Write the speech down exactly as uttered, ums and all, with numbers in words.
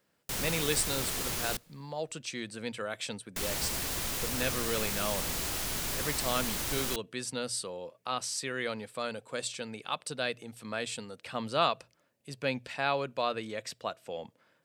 Many listeners would have had multitudes of interactions with Yext, but never really known. Every time you Google a business or ask Siri on your phone a question, the up-to-date information that comes up is being powered by the Yext platform,